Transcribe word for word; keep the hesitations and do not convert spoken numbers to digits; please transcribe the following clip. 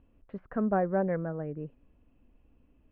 Just come by runner, my lady.